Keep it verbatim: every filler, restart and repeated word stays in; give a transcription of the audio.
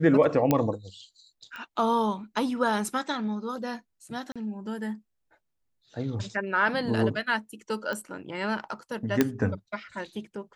دلوقتي عمر مرموش. اه ايوه، أنا سمعت عن الموضوع ده، سمعت عن الموضوع ده. ايوه. كان عامل هو قلبان على التيك توك اصلا، يعني انا اكتر بلاتفورم جدا. بفتحها تيك توك.